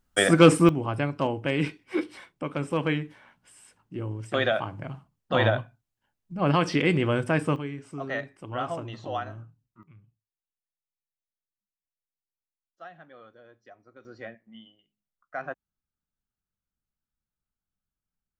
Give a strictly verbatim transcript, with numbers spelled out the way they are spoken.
四个字母好像都被都跟社会有相反的。对的。哦、那我很好奇，哎，你们在社会是怎么生活呢？ okay, 然后你说完了。嗯，在还没有的讲这个之前，你刚才